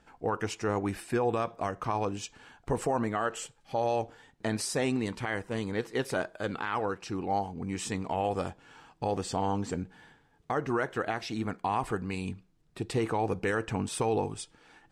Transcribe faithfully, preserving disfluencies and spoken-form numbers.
orchestra. We filled up our college performing arts hall and sang the entire thing. And it's it's a, an hour too long when you sing all the all the songs. And our director actually even offered me to take all the baritone solos